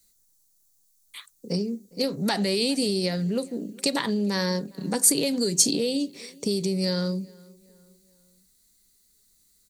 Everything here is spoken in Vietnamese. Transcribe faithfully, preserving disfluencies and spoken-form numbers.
Đấy, nhưng bạn đấy thì ờ, lúc cái bạn mà bác sĩ em gửi chị ấy thì thì ờ,